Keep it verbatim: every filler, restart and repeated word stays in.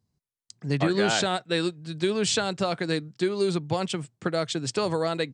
They do Our lose guy. Sean. They do lose Sean Tucker. They do lose a bunch of production. They still have Aronde